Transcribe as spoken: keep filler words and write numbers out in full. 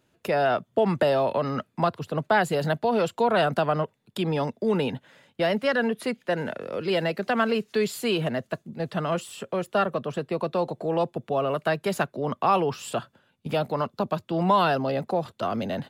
Pompeo on matkustanut pääsiäisenä Pohjois-Korean, tavannut Kim Jong-unin. Ja en tiedä nyt sitten, lieneekö tämä liittyisi siihen, että nythän olisi, olisi tarkoitus, että joko toukokuun loppupuolella tai kesäkuun alussa ikään kuin tapahtuu maailmojen kohtaaminen.